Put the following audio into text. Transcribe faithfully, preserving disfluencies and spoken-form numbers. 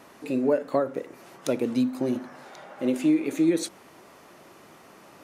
Wet carpet, like a deep clean. And if you if you just